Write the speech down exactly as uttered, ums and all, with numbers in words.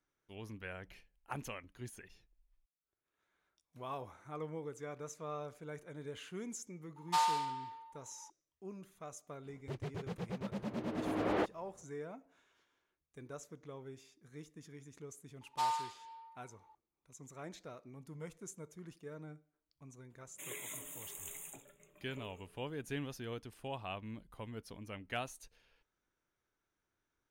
Rosenberg. Anton, grüß dich. Wow, hallo Moritz. Ja, das war vielleicht eine der schönsten Begrüßungen, das unfassbar legendäre Behinderte. Ich freue mich auch sehr, denn das wird, glaube ich, richtig, richtig lustig und spaßig. Also, lass uns reinstarten. Und du möchtest natürlich gerne unseren Gast doch auch noch vorstellen. Genau, bevor wir erzählen, was wir heute vorhaben, kommen wir zu unserem Gast.